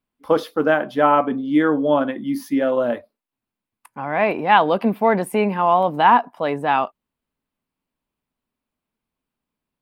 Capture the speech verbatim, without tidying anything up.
push for that job in year one at U C L A. All right. Yeah. Looking forward to seeing how all of that plays out.